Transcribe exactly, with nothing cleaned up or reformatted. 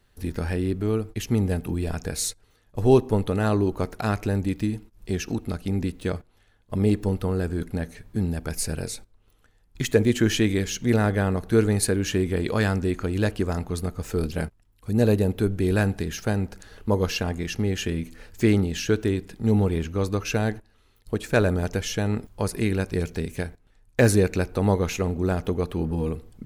a helyéből, és mindent újjá tesz. A holdponton állókat átlendíti, és útnak indítja, a mélyponton levőknek ünnepet szerez. Isten dicsőséges világának törvényszerűségei, ajándékai lekívánkoznak a földre, hogy ne legyen többé lent és fent, magasság és mélység, fény és sötét, nyomor és gazdagság, hogy felemeltessen az élet értéke. Ezért lett a magasrangú látogatóból